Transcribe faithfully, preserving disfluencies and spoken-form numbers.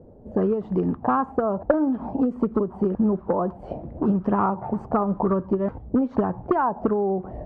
Să ieși din casă, în instituții nu poți intra cu scaun cu rotile, nici la teatru,